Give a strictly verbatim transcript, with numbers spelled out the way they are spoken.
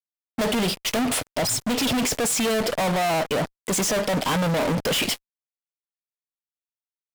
natürlich stumpf, dass wirklich nichts passiert, aber ja, das ist halt dann auch nochmal ein Unterschied.